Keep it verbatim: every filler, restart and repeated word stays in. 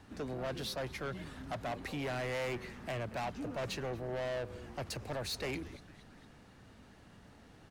to the legislature about P I A and about the budget overall uh, to put our state